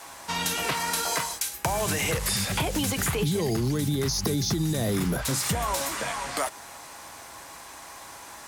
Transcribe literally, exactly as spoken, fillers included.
All the hits. Hit music station. Your radio station name. Let's go. Back, back.